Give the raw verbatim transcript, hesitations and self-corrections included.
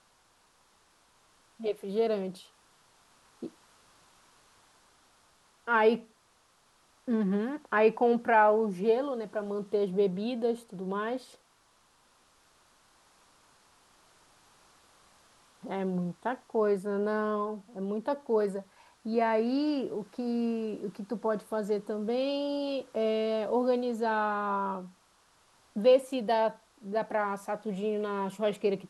refrigerante. E- Aí, uhum, aí comprar o gelo, né, para manter as bebidas, tudo mais. É muita coisa, não, é muita coisa. E aí, o que, o que tu pode fazer também é organizar, ver se dá, dá para assar tudinho na churrasqueira que